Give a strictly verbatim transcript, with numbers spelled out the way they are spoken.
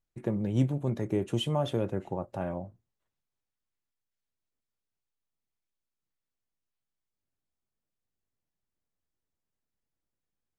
때문에 이 부분 되게 조심하셔야 될 것 같아요.